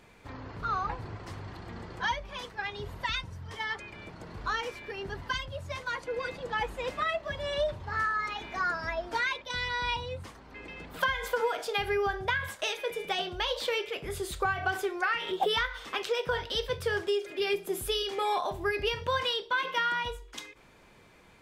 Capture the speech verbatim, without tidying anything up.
Oh, okay, Granny. Thanks for the ice cream, but thank you so much for watching, guys. Say bye, Bunny. Bye, guys. Bye, guys. Thanks for watching, everyone. That's it for today. Make sure you click the subscribe button right here and click on either two of these videos to see more of Ruby and Bonnie. Bye, guys.